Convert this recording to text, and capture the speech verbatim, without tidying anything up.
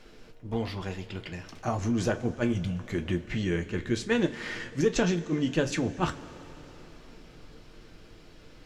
Bonjour Éric Leclerc. Alors vous nous accompagnez donc depuis quelques semaines. Vous êtes chargé de communication au parc